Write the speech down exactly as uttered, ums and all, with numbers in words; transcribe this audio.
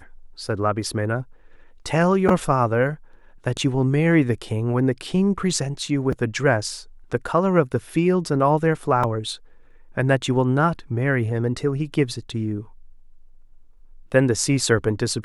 said Labismena. "Tell your father that you will marry the king when the king presents you with a dress, the color of the fields and all their flowers, and that you will not marry him until he gives it to you." Then the sea serpent disappeared.